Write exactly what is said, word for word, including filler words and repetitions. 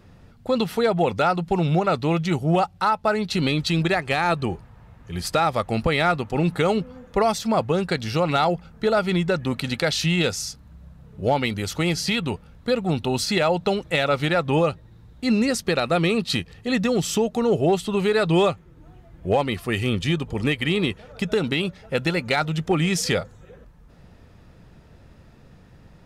quando foi abordado por um morador de rua aparentemente embriagado. Ele estava acompanhado por um cão próximo à banca de jornal pela Avenida Duque de Caxias. O homem desconhecido perguntou se Elton era vereador. Inesperadamente, ele deu um soco no rosto do vereador. O homem foi rendido por Negrini, que também é delegado de polícia.